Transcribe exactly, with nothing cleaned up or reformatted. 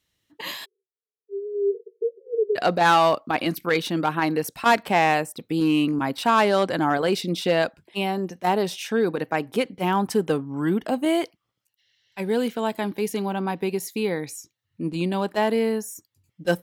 About my inspiration behind this podcast being my child and our relationship. And that is true. But if I get down to the root of it, I really feel like I'm facing one of my biggest fears. And do you know what that is? The